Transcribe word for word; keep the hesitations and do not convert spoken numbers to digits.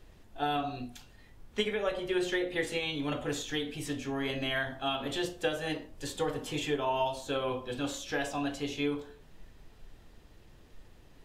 Um, think of it like you do a straight piercing. You want to put a straight piece of jewelry in there. Um, it just doesn't distort the tissue at all, so there's no stress on the tissue.